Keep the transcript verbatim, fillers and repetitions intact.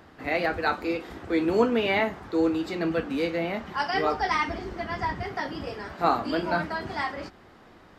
है या फिर आपके कोई नोन में है तो नीचे नंबर दिए गए हैं। अगर वो कोलैबोरेशन करना चाहते हैं तभी देना। हाँ, वरना